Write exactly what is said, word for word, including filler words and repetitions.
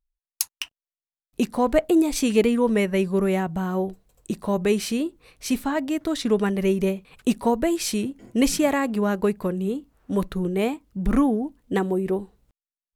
Ikombe inya cigĩrĩirwo metha igũrũ ya mbaũ. Ikombe ici cibangĩtwo cirũmanĩrĩire. Ikombe ici nĩ cia rangi wa ngoikoni, mũtune, blue na mũirũ.